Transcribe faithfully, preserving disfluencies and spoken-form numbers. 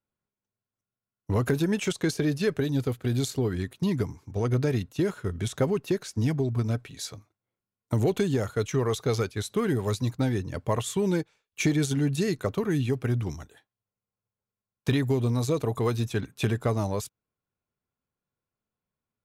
В академической среде принято в предисловии к книгам благодарить тех, без кого текст не был бы написан. Вот и я хочу рассказать историю возникновения Парсуны через людей, которые ее придумали. Три года назад руководитель телеканала